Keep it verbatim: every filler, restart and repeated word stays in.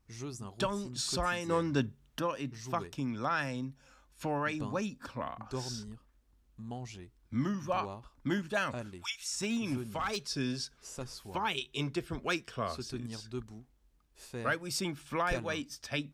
Don't sign on the dotted fucking line for a weight class. Dormir, manger, move up, move down. Aller, We've seen venir, fighters fight in different weight classes. Se tenir debout, faire right? We've seen flyweights take